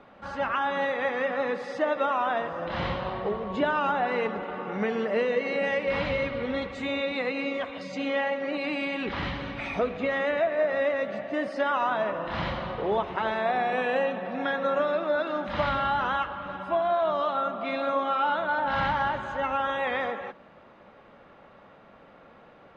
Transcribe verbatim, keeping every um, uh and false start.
السبعة وجايل من ابنتي حسين الحجاج تسعة وحق من رفع فوق الواسعة